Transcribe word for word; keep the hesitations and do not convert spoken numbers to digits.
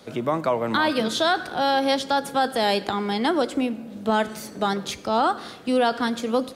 Բան կարող են Այո, շատ հեշտացված է այդ ամենը, ոչ մի բարդ բան չկա, յուրաքանչյուր ոք